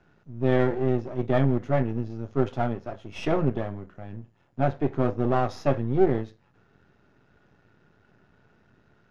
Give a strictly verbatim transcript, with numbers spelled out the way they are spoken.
there is a downward trend, and this is the first time it's actually shown a downward trend. And that's because the last seven years